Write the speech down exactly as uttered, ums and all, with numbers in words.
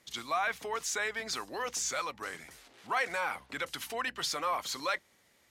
July fourth savings are worth celebrating. Right now, get up to forty percent off select